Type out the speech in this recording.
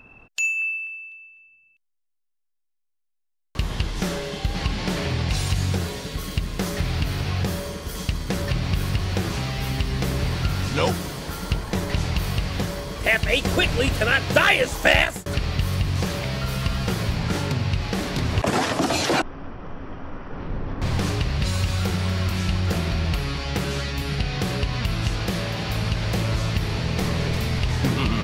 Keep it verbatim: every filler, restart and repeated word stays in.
Nope. Tap A quickly to not die as fast!